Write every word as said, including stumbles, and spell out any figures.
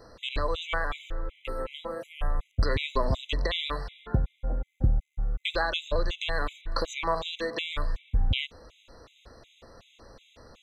know it's fine. Girl, you gon' hold it down. You gotta hold it down, cause I'ma hold it down.